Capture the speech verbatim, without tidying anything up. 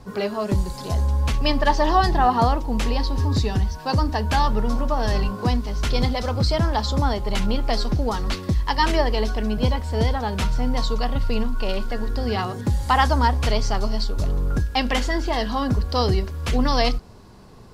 complejo agroindustrial. Mientras el joven trabajador cumplía sus funciones, fue contactado por un grupo de delincuentes, quienes le propusieron la suma de tres mil pesos cubanos a cambio de que les permitiera acceder al almacén de azúcar refino que éste custodiaba para tomar tres sacos de azúcar. En presencia del joven custodio, uno de estos